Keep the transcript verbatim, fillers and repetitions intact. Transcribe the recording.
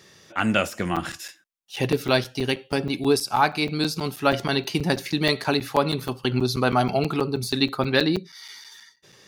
anders gemacht? Ich hätte vielleicht direkt bei in die U S A gehen müssen und vielleicht meine Kindheit viel mehr in Kalifornien verbringen müssen, bei meinem Onkel und im Silicon Valley.